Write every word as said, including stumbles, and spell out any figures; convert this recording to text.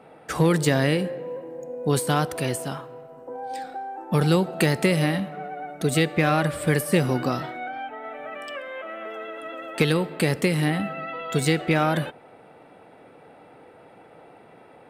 छोड़ जाए वो साथ कैसा। और लोग कहते हैं तुझे प्यार फिर से होगा, कि लोग कहते हैं तुझे प्यार